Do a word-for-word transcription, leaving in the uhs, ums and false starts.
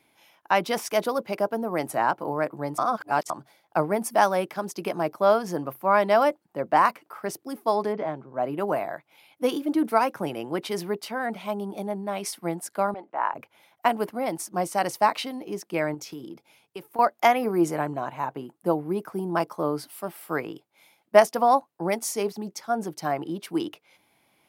I just schedule a pickup in the Rinse app or at Rinse dot com. A Rinse valet comes to get my clothes, and before I know it, they're back, crisply folded and ready to wear. They even do dry cleaning, which is returned hanging in a nice Rinse garment bag. And with Rinse, my satisfaction is guaranteed. If for any reason I'm not happy, they'll re-clean my clothes for free. Best of all, Rinse saves me tons of time each week.